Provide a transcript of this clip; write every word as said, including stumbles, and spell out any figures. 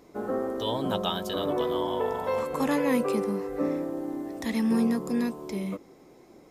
どんな感じなのかな。わからないけど誰もいなくなって